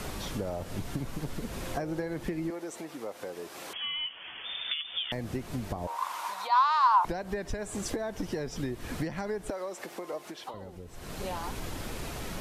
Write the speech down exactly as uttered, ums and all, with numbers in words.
Schlafen. Also deine Periode ist nicht überfällig. Einen dicken Bauch. Ja! Dann der Test ist fertig, Ashley. Wir haben jetzt herausgefunden, ob du schwanger oh. bist. Ja.